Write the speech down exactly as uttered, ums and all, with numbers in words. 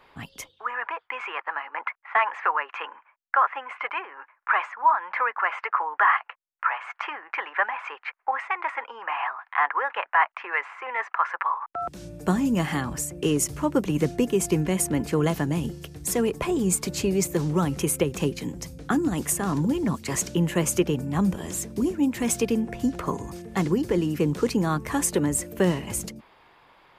Right. We're a bit busy at the moment. Thanks for waiting. Got things to do? Press one to request a call back. Press two to leave a message. Or send us an email and we'll get back to you as soon as possible. Buying a house is probably the biggest investment you'll ever make, so it pays to choose the right estate agent. Unlike some, we're not just interested in numbers, we're interested in people. And we believe in putting our customers first.